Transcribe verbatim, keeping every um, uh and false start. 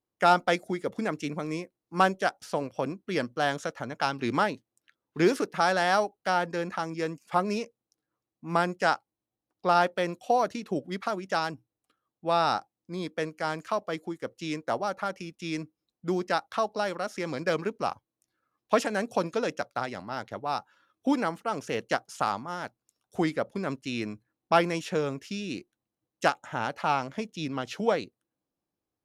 การไปคุยกับผู้นำจีนครั้งนี้มันจะส่งผลเปลี่ยนแปลงสถานการณ์หรือไม่หรือสุดท้ายแล้วการเดินทางเยือนครั้งนี้มันจะกลายเป็นข้อที่ถูกวิพากษ์วิจารณ์ว่านี่เป็นการเข้าไปคุยกับจีนแต่ว่าท่าทีจีนดูจะเข้าใกล้รัสเซียเหมือนเดิมหรือเปล่าเพราะฉะนั้นคนก็เลยจับตาอย่างมากครับว่าผู้นำฝรั่งเศสจะสามารถคุยกับผู้นำจีนไปในเชิงที่จะหาทางให้จีนมาช่วย